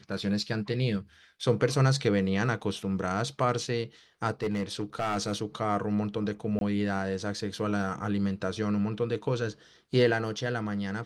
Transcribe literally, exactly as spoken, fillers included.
afectaciones que han tenido. Son personas que venían acostumbradas, parce, a tener su casa, su carro, un montón de comodidades, acceso a la alimentación, un montón de cosas, y de la noche a la mañana,